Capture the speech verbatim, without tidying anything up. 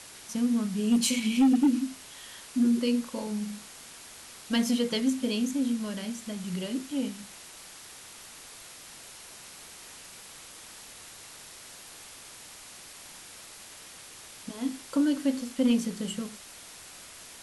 Sem um ambiente não tem como. Mas você já teve experiência de morar em cidade grande? Né? Como é que foi a tua experiência? Tu achou